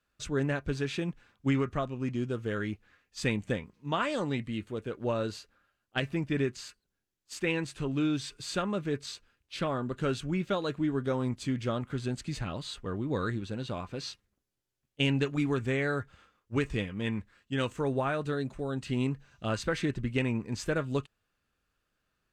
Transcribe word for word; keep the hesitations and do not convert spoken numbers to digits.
were in that position, we would probably do the very same thing. My only beef with it was, I think that it stands to lose some of its charm because we felt like we were going to John Krasinski's house where we were. He was in his office, and that we were there with him. And, you know, for a while during quarantine, uh, especially at the beginning, instead of looking